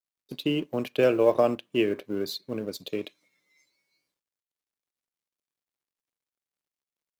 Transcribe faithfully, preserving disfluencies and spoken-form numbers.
und der Laurent Eötvös Universität.